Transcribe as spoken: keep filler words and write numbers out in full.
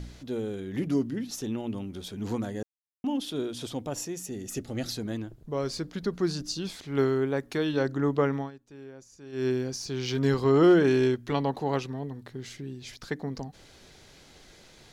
de Ludobulle, c'est le nom donc de ce nouveau magasin. Comment se, se sont passées ces, ces premières semaines ? Bah, c'est plutôt positif. Le, l'accueil a globalement été assez, assez généreux et plein d'encouragement, donc je suis, je suis très content.